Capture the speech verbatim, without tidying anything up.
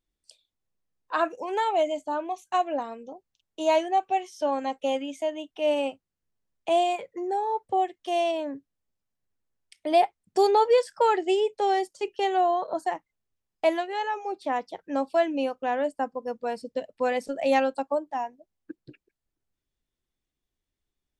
Hab- Una vez estábamos hablando y hay una persona que dice de que eh, no, porque le, tu novio es gordito, este que lo, o sea, el novio de la muchacha, no fue el mío, claro está, porque por eso, te- por eso ella lo está contando.